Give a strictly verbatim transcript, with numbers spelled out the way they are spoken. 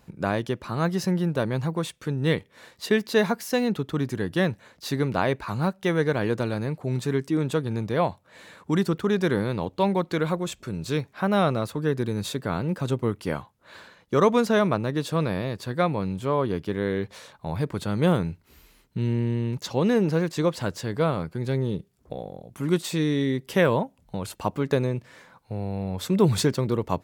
나에게 방학이 생긴다면 하고 싶은 일, 실제 학생인 도토리들에겐 지금 나의 방학 계획을 알려달라는 공지를 띄운 적 있는데요. 우리 도토리들은 어떤 것들을 하고 싶은지 하나하나 소개해드리는 시간 가져볼게요. 여러분 사연 만나기 전에 제가 먼저 얘기를 어, 해보자면 음, 저는 사실 직업 자체가 굉장히 어, 불규칙해요. 어, 바쁠 때는 어, 숨도 못 쉴 정도로 바쁘